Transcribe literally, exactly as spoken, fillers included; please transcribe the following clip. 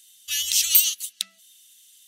É um jogo.